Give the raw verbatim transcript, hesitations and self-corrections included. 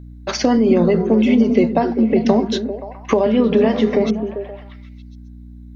La personne ayant répondu n'était pas compétente pour aller au-delà du constat.